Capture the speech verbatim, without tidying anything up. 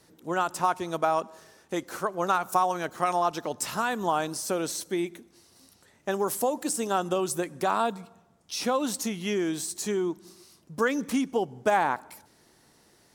We're not talking about, hey, we're not following a chronological timeline, so to speak. And we're focusing on those that God chose to use to bring people back